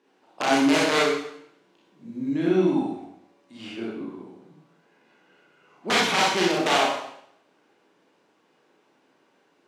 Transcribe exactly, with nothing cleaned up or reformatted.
I never knew you. We're talking about